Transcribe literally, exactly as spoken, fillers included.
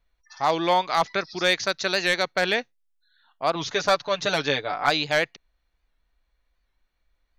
how long after पूरा एक साथ चला जाएगा पहले, और उसके साथ कौन चला जाएगा, आई हैड